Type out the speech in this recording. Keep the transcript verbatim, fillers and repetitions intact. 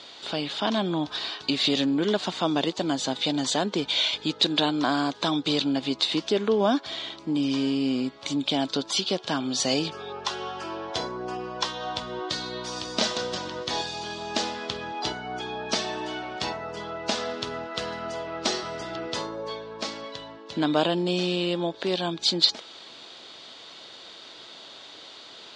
Fahefana no iverin'ny olona fa famaritana izany fiainana izany dia hitondrana tamberina vetivety aloha ny dinika nataontsika tamin'izay. Nambaran'ny mon père mitsinjo